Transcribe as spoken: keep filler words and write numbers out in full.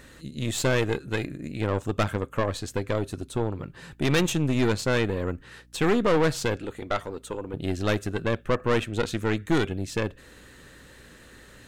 You say that they, you know, off the back of a crisis, they go to the tournament. But you mentioned the U S A there, and Taribo West said, looking back on the tournament years later, that their preparation was actually very good. And he said,